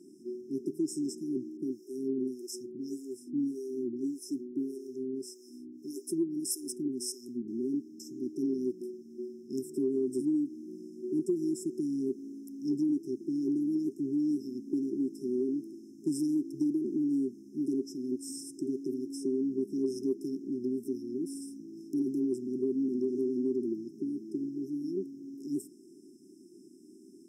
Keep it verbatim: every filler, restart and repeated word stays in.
Like the person is kind of like bearing us, like why you're here, why you keep doing this. Like, to be honest, it was kind of a sad moment, but then like afterwards we went to Africa, Audrey and Papa, and they were like really happy that we came, because like they didn't really get a chance to get the vaccine because they can't leave the house. One of them was bedridden and the other one needed a walker to move around.